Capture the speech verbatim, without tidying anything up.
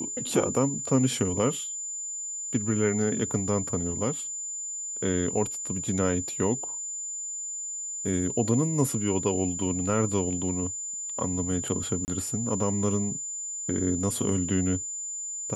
Bu iki Lütfen. adam tanışıyorlar. Birbirlerini yakından tanıyorlar. Ee, ortada bir cinayet yok. Ee, odanın nasıl bir oda olduğunu, nerede olduğunu anlamaya çalışabilirsin. Adamların e, nasıl öldüğünü